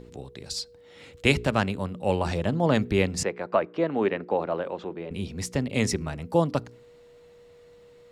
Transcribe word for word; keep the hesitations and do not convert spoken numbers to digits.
vuotias. Tehtäväni on olla heidän molempien sekä kaikkien muiden kohdalle osuvien ihmisten ensimmäinen kontakti.